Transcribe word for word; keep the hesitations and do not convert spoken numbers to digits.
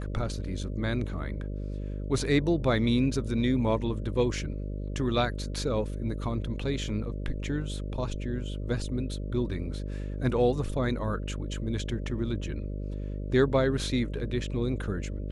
capacities of mankind, was able, by means of the new model of devotion, to relax itself in the contemplation of pictures, postures, vestments, buildings, and all the fine arts which minister to religion, thereby received additional encouragement